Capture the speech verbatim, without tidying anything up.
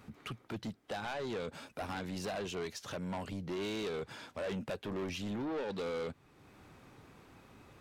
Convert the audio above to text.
toute petite taille, euh, par un visage extrêmement ridé, euh, voilà, une pathologie lourde. Euh,